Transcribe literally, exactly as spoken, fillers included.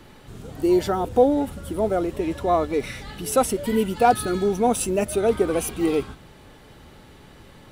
des gens pauvres qui vont vers les territoires riches. Puis ça, c'est inévitable, c'est un mouvement aussi naturel que de respirer.